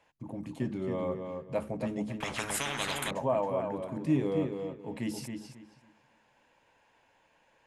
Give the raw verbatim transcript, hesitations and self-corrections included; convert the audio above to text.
plus compliqué de, euh, d'affronter une équipe en forme, alors que tu vois, euh, de l'autre côté, euh, ok, ici.